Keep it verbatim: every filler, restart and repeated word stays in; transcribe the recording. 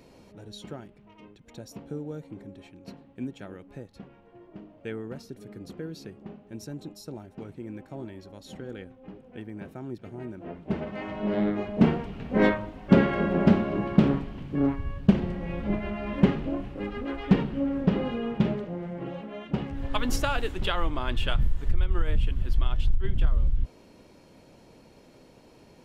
led a strike to protest the poor working conditions in the Jarrow pit. They were arrested for conspiracy and sentenced to life working in the colonies of Australia, leaving their families behind them. Having started at the Jarrow mine shaft, the commemoration has marched through Jarrow